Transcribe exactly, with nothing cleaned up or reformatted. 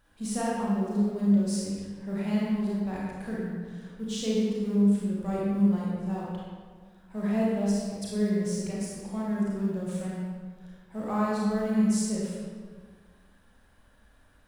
He sat on the little window seat, her hand holding back the curtain, which shaded the room from the bright moonlight without, her head resting its weariness against the corner of the window frame, her eyes burning and stiff.